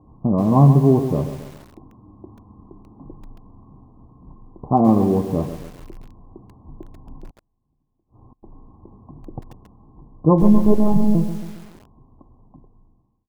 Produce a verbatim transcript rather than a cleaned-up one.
Hang on, am I underwater? Hang on underwater. Go, when I go down here.